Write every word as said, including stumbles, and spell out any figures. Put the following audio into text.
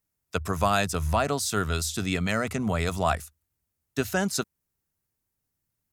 that provides a vital service to the American way of life. Defense of